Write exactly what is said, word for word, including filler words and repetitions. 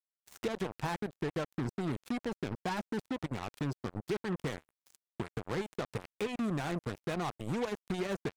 Scheduled package pickups can see the cheapest and fastest shipping options from different carriers, with the rates up to eighty-nine percent off U S P S and